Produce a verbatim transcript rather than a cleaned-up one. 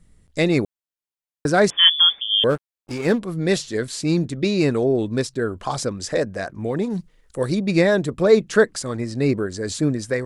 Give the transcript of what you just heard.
Anyway, as I said, the imp of mischief seemed to be in old Mister Possum's head that morning, for he began to play tricks on his neighbors as soon as they